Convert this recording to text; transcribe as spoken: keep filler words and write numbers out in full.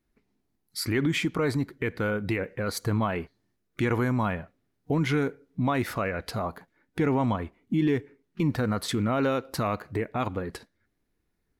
Следующий праздник – это der erster Mai, первое мая, он же Mai-Feiertag, Первомай или Internationaler Tag der Arbeit.